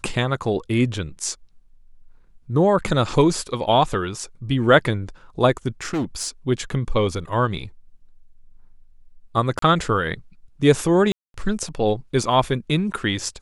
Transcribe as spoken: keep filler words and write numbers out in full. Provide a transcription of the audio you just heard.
mechanical agents. Nor can a host of authors be reckoned like the troops which compose an army. On the contrary, the authority of the principle is often increased